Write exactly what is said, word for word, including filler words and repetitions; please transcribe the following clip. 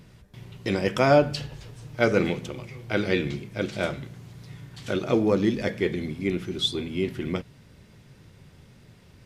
انعقاد هذا المؤتمر العلمي الهام الأول للأكاديميين الفلسطينيين في المهد